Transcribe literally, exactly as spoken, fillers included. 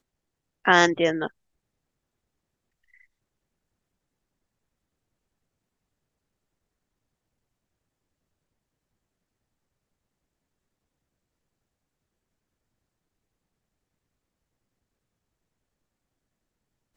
Ah, entiendo.